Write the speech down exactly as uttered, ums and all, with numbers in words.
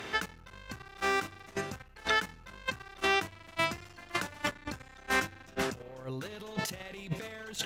Four little teddy bears